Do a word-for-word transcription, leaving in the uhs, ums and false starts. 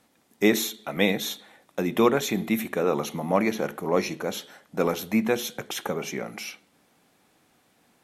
És, a més, editora científica de les memòries arqueològiques de les dites excavacions.